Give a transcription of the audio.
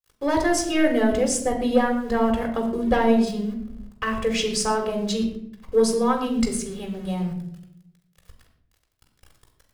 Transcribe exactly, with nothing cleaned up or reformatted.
Let us here notice that the young daughter of Udaijin, after she saw Genji, was longing to see him again.